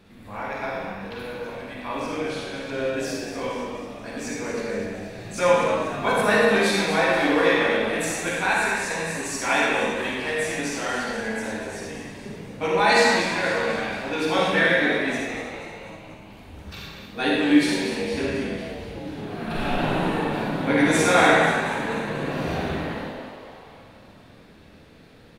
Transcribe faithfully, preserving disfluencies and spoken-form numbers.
Die Frage hatten, äh, die Pause und äh, das ist doch ein bisschen Deutsch reden. So, what's light pollution and why do we worry about it? It's the classic sense of sky glow, where you can't see the stars when they're inside the city. But why should we care about that? Well, there's one very good reason. Light pollution can kill people. Look at the star.